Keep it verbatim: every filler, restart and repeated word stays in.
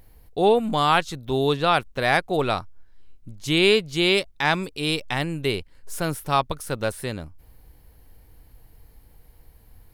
ओह् मार्च दो ज्हार त्रै कोला जे जे एम ए एन दे संस्थापक सदस्य न।